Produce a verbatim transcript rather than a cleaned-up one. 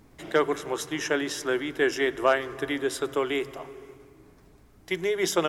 Kakor smo slišali, slavite že dvaintrideseto leto. Ti dnevi so